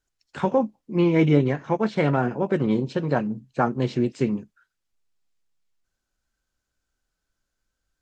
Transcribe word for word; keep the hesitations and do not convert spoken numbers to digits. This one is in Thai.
เขาก็มีไอเดียอย่างเงี้ยเขาก็แชร์มาว่าเป็นอย่างนี้เช่นกันจากในชีวิตจริง